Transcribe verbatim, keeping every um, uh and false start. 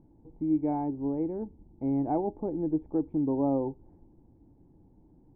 See you guys later, and I will put in the description below